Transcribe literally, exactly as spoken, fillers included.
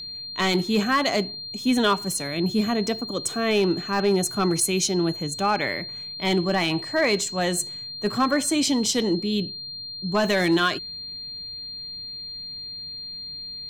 And he had a, he's an officer, and he had a difficult time having this conversation with his daughter. And what I encouraged was the conversation shouldn't be whether or not